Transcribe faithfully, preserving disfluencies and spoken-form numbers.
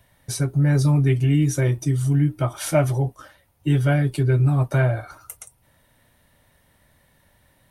Cette maison d'église a été voulue par Favreau, évêque de Nanterre.